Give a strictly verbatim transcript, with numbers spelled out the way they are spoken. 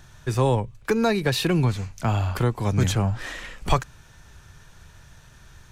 그래서 끝나기가 싫은 거죠. 아, 그럴 것 같네요. 그렇죠. 박